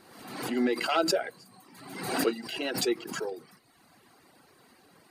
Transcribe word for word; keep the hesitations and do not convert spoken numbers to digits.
You can make contact, but you can't take control.